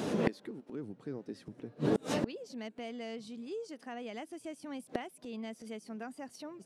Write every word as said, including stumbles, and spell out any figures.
Est-ce que vous pourriez vous présenter, s'il vous plaît? Oui, je m'appelle Julie, je travaille à l'association Espace, qui est une association d'insertion